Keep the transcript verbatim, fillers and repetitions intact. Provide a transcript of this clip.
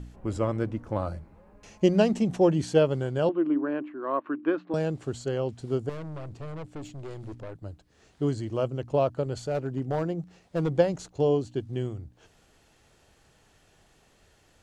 was on the decline. In nineteen forty-seven, an elderly rancher offered this land for sale to the then Montana Fish and Game Department. It was eleven o'clock on a Saturday morning, and the banks closed at noon.